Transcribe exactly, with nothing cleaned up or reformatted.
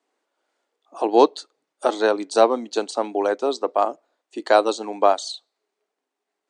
El vot es realitzava mitjançant boletes de pa ficades en un vas.